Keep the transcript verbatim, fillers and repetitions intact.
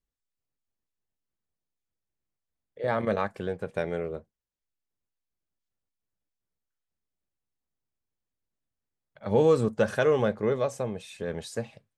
ايه يا عم العك اللي انت بتعمله ده؟ هوز وتدخله الميكرويف اصلا مش مش صحي.